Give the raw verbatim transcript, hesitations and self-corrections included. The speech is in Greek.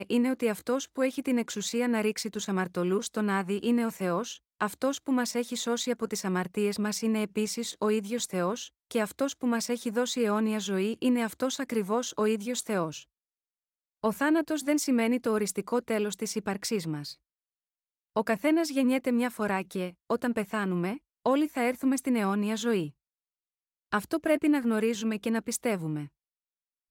είναι ότι αυτός που έχει την εξουσία να ρίξει τους αμαρτωλούς στον Άδη είναι ο Θεός, αυτός που μας έχει σώσει από τις αμαρτίες μας είναι επίσης ο ίδιος Θεός, και αυτός που μας έχει δώσει αιώνια ζωή είναι αυτός ακριβώς ο ίδιος Θεός. Ο θάνατος δεν σημαίνει το οριστικό τέλος της ύπαρξής μας. Ο καθένας γεννιέται μια φορά και, όταν πεθάνουμε, όλοι θα έρθουμε στην αιώνια ζωή. Αυτό πρέπει να γνωρίζουμε και να πιστεύουμε.